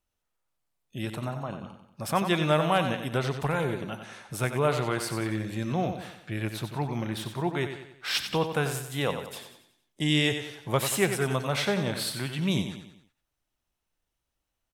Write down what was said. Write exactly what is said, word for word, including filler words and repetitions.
И это нормально. На самом деле нормально и даже правильно, заглаживая свою вину перед супругом или супругой, что-то сделать. И во всех взаимоотношениях с людьми